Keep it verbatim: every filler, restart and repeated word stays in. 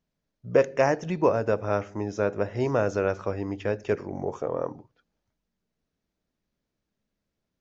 به قدری با ادب حرف میزد و هی معذرت خواهی میکرد که رو مخ من بود.